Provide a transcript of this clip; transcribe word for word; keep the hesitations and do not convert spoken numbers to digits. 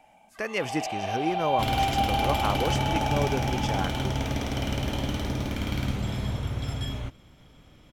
Ten je vždycky s hlínou a musí si to trocha vošpliknout do hličáku.